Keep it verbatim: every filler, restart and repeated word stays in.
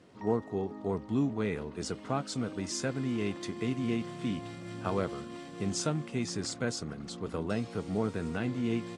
rorqual or blue whale is approximately seventy-eight to eighty-eight feet, however, in some cases specimens with a length of more than ninety-eight